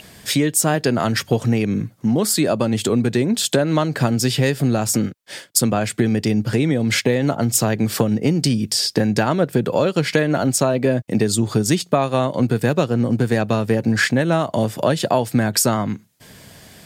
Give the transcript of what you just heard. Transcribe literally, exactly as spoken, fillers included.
Viel Zeit in Anspruch nehmen, muss sie aber nicht unbedingt, denn man kann sich helfen lassen. Zum Beispiel mit den Premium-Stellenanzeigen von Indeed, denn damit wird eure Stellenanzeige in der Suche sichtbarer und Bewerberinnen und Bewerber werden schneller auf euch aufmerksam.